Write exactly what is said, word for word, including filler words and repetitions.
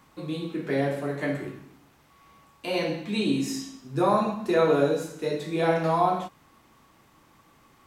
being prepared for a country. And please don't tell us that we are not